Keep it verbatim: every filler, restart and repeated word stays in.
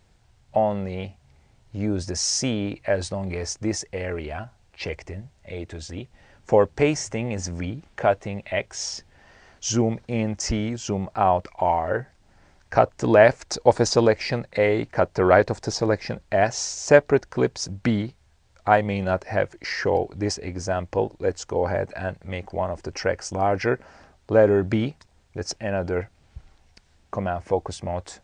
only use the C as long as this area checked in, A to Z. For pasting is V, cutting X, zoom in T, zoom out R, cut the left of a selection A, cut the right of the selection S, separate clips B. I may not have show this example. Let's go ahead and make one of the tracks larger. Letter B, that's another command focus mode